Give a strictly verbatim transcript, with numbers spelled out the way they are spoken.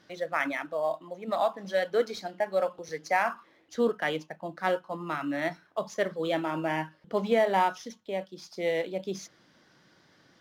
dojrzewania, bo mówimy o tym, że do dziesiątego roku życia córka jest taką kalką mamy, obserwuje mamę, powiela wszystkie jakieś, jakieś